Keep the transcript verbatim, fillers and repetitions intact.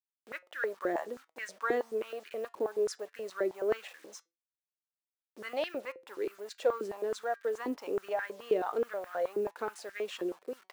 Victory bread is bread made in accordance with these regulations. The name Victory was chosen as representing the idea underlying the conservation of wheat.